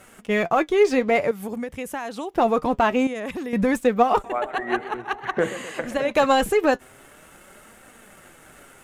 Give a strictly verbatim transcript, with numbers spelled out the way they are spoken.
Que, OK, j'ai, ben, vous remettrez ça à jour, puis on va comparer euh, les deux, c'est bon. Vous avez commencé votre